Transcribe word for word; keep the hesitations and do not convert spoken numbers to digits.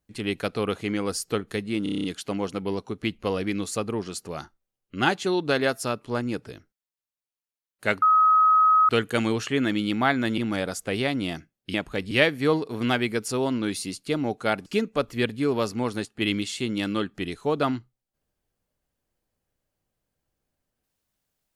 жителей которых имелось столько денег, что можно было купить половину Содружества, начал удаляться от планеты. Как только мы ушли на минимально немое расстояние, я ввел в навигационную систему карт. Кин подтвердил возможность перемещения ноль переходом.